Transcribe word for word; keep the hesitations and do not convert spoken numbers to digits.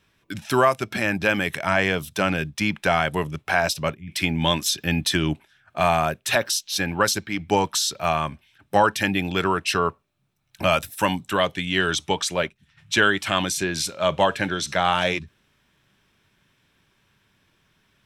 throughout the pandemic, I have done a deep dive over the past about eighteen months into uh, texts and recipe books, um, bartending literature uh, from throughout the years, books like Jerry Thomas's uh, Bartender's Guide.